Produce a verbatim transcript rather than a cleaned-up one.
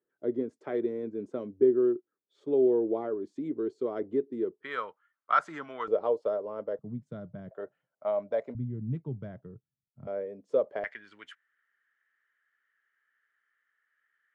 against tight ends and some bigger, slower wide receivers. So I get the appeal. I see him more as an outside linebacker, weak side backer. Um, that can be your nickel backer uh, in sub packages, which